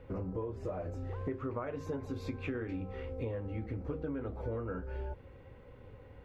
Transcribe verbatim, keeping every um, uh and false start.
on both sides. They provide a sense of security, and you can put them in a corner.